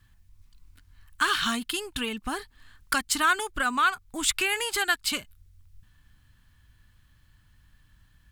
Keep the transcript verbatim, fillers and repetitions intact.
આ hiking trail પર કચરાનું પ્રમાણ ઉશ્કેરણીજનક છે.